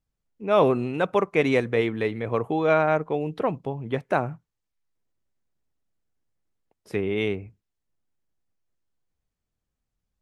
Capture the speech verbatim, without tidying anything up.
No, una porquería el Beyblade. Mejor jugar con un trompo. Ya está. Sí.